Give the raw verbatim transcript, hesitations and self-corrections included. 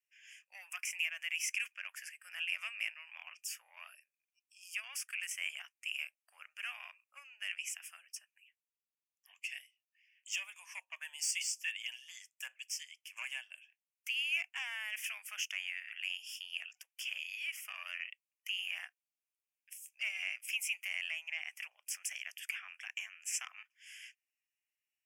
och vaccinerade riskgrupper också ska kunna leva mer normalt, så jag skulle säga att det går bra under vissa förutsättningar. Okej. Jag vill gå och shoppa med min syster i en liten butik. Vad gäller? Det är från första juli helt okej, för det eh, finns inte längre ett råd som säger att du ska handla ensam.